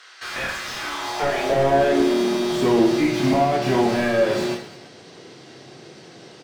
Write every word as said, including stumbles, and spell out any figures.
So each module has